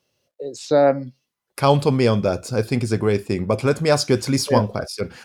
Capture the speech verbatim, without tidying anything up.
It's um Count on me on that. I think it's a great thing. But let me ask you at least Yeah. one question.